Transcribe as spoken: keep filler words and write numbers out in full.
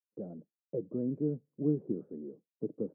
Done. At Grainger, we're here for you with